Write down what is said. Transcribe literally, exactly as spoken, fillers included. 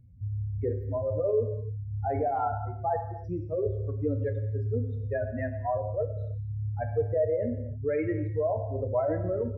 Get a smaller hose. I got a five sixteenths hose for fuel injection systems down at N A M Auto Parts. I put that in, braided as well with a wiring loom.